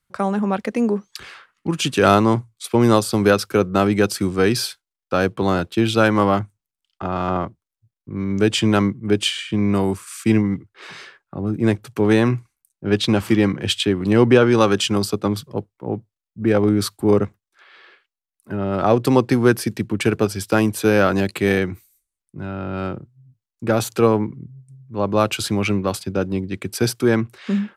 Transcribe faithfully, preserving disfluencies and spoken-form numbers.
lokálneho marketingu? Určite áno. Spomínal som viackrát navigáciu Waze. Tá je podľa mňa tiež zaujímavá. A väčšina, väčšinou firm, alebo inak to poviem, väčšina firiem ešte ju neobjavila, väčšinou sa tam objavujú skôr uh, automotív veci typu čerpacie stanice a nejaké uh, gastro, blabla, čo si môžem vlastne dať niekde, keď cestujem. Mm.